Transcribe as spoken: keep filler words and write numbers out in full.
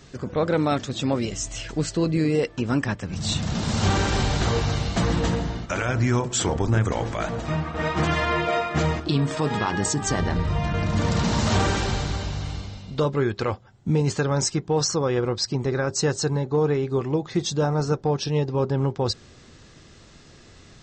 Nakon programa čućemo vijesti. U studiju je Ivan Katavić. Radio Slobodna Evropa. Info dvadeset sedam. Dobro jutro. Ministar vanjskih poslova i evropskih integracija Crne Gore Igor Lukšić danas započinje dvodnevnu posjetu